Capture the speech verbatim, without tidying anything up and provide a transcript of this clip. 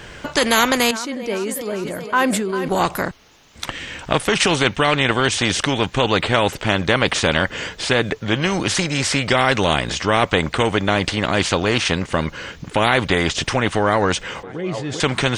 The nomination days later. I'm Julie Walker. Officials at Brown University's School of Public Health Pandemic Center said the new C D C guidelines dropping COVID nineteen isolation from five days to twenty-four hours raises some concerns.